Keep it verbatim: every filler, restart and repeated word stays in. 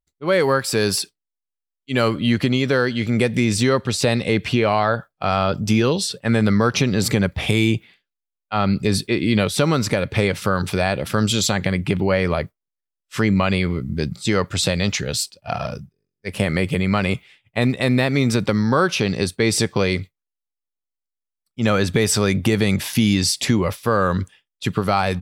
the way it works is, you know, you can either, you can get these zero percent A P R uh, deals, and then the merchant is going to pay, um, is, you know, someone's got to pay Affirm for that. Affirm's just not going to give away like free money with zero percent interest. Uh, they can't make any money. And, and that means that the merchant is basically, you know, is basically giving fees to Affirm to provide